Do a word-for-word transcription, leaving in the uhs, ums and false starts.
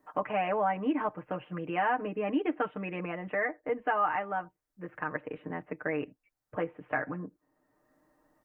Okay, well, I need help with social media. Maybe I need a social media manager. And so I love this conversation. That's a great place to start. When